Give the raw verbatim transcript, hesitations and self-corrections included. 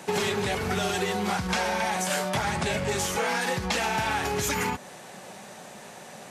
When that blood in my eyes, partner, it's ride or die.